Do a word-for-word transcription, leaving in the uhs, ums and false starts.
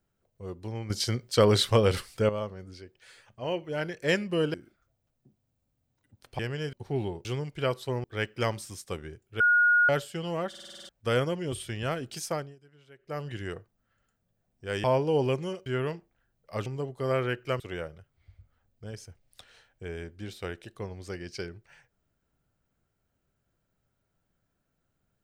Bunun için çalışmalarım devam edecek. Ama yani en böyle yemin ediyorum Hulu. Hulu'nun platformu reklamsız tabii. Re- versiyonu var. Dayanamıyorsun ya. iki saniyede bir reklam giriyor. Ya pahalı olanı diyorum. Acun'da bu kadar reklam duruyor yani. Neyse. Ee, bir sonraki konumuza geçelim.